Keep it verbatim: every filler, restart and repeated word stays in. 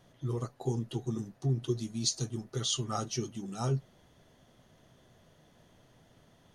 lo racconto con un punto di vista di un personaggio o di un altro?